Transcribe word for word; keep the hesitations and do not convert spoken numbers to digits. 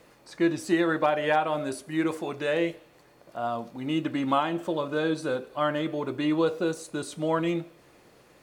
It's good to see everybody out on this beautiful day. Uh, we need to be mindful of those that aren't able to be with us this morning.